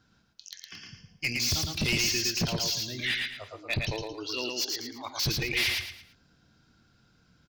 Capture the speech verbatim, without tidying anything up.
In some cases, calcination of a metal results in oxidation.